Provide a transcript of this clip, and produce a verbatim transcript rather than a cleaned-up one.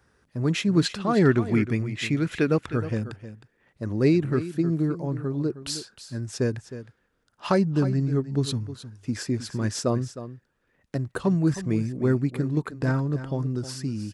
And when she was tired of weeping, she lifted up her head, and laid her finger on her lips, and said, Hide them in your bosom, Theseus my son, and come with me where we can look down upon the sea,